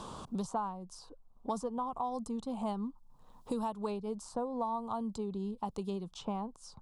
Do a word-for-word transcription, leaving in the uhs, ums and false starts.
Besides, was it not all due to him, who had waited so long on duty at the gate of chance?